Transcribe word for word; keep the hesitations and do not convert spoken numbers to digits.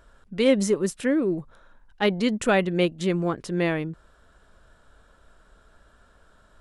Bibbs, it was true. I did try to make Jim want to marry me.